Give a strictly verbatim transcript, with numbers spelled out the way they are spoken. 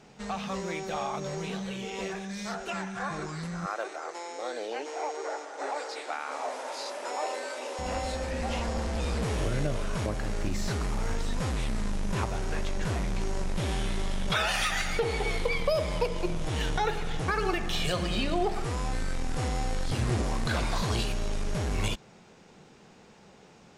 A hungry dog really is. Not about money. It's about... Wanna know what got these scars? How about a magic trick? I, don't, I don't want to kill you. You complete me.